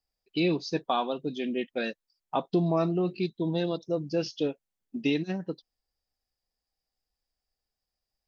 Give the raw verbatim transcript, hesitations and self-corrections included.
कि उससे पावर को जनरेट करे। अब तुम मान लो कि तुम्हें मतलब जस्ट देना है तो